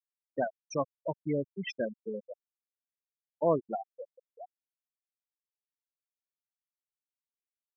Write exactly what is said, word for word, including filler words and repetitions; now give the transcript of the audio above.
Tehát csak aki az Istentől van, az látja.